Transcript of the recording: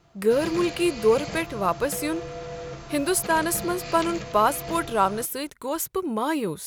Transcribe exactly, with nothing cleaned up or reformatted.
غیر ملکی دورٕ پیٹھٕ واپس یُن ہندوستانس منٛز پنن پاسپورٹ راونہٕ سۭتۍ گوس بہٕ مایوس۔